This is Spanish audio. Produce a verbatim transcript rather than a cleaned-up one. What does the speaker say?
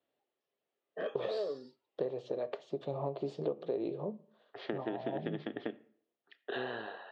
Pues, pero ¿será que Stephen Hawking se lo predijo? No.